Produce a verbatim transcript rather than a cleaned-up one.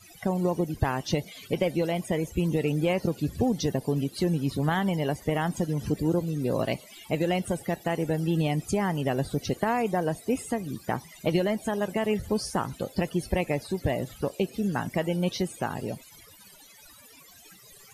un luogo di pace ed è violenza respingere indietro chi fugge da condizioni disumane nella speranza di un futuro migliore. È violenza scartare bambini e anziani dalla società e dalla stessa vita. È violenza allargare il fossato tra chi spreca il superfluo e chi manca del necessario.